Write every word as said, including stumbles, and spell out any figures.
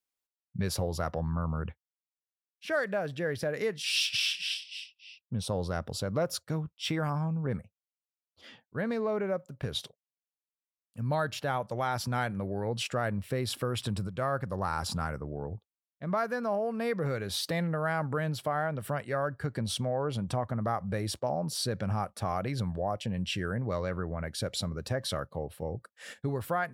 Miss Holzapfel murmured. Sure it does, Jerry said. It's shh, shh, shh, Miss Holzapfel said. Let's go cheer on Remy. Remy loaded up the pistol and marched out the last night in the world, striding face first into the dark of the last night of the world. And by then the whole neighborhood is standing around Bryn's fire in the front yard cooking s'mores and talking about baseball and sipping hot toddies and watching and cheering, well, everyone except some of the Texarkana folk, who were frightened